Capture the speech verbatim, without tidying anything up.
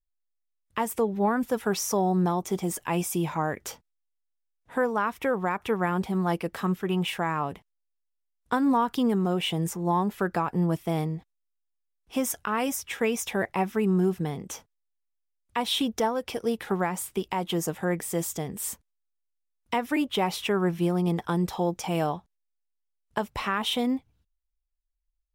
as the warmth of her soul melted his icy heart. Her laughter wrapped around him like a comforting shroud, unlocking emotions long forgotten within. His eyes traced her every movement, as she delicately caressed the edges of her existence, every gesture revealing an untold tale of passion,